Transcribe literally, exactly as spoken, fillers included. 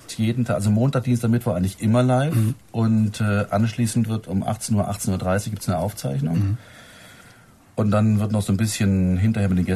jeden Tag, also Montag, Dienstag, Mittwoch eigentlich immer live. Mhm. Und äh, anschließend wird um achtzehn Uhr, achtzehn Uhr dreißig gibt es eine Aufzeichnung. Mhm. Und dann wird noch so ein bisschen hinterher mit den Gästen